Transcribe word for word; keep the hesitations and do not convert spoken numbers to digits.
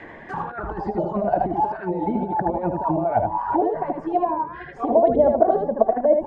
Сезон официальной лиги КВН «Самара». Мы хотим сегодня просто показать